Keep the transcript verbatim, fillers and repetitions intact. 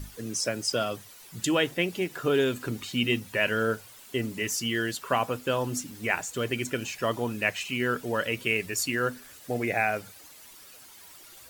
in the sense of, do I think it could have competed better in this year's crop of films? Yes. Do I think it's going to struggle next year, or A K A this year, when we have